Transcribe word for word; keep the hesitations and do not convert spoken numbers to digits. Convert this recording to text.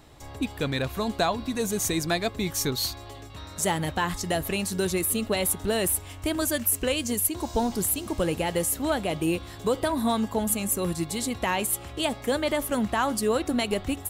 e câmera frontal de dezesseis megapixels. Já na parte da frente do G cinco S Plus, temos o display de cinco ponto cinco polegadas Full H D, botão Home com sensor de digitais e a câmera frontal de oito megapixels